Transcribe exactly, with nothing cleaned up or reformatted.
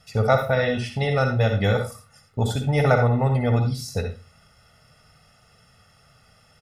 Monsieur Raphaël Schnellenberger, pour soutenir l'amendement numéro dix-sept.